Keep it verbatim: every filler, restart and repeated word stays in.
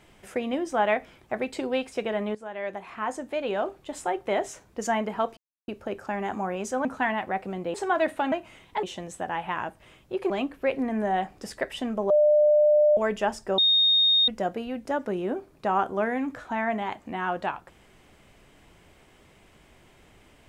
Free newsletter. Every two weeks you get a newsletter that has a video just like this, designed to help you play clarinet more easily. Clarinet recommendations, some other fun recommendations that I have. You can link written in the description below, or just go to w w w dot learn clarinet now dot com.